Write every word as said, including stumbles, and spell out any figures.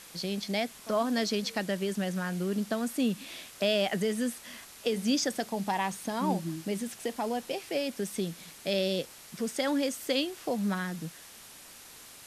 a gente, né, torna a gente cada vez mais maduro. Então, assim, é, às vezes existe essa comparação, uhum. mas isso que você falou é perfeito, assim. É, você é um recém-formado.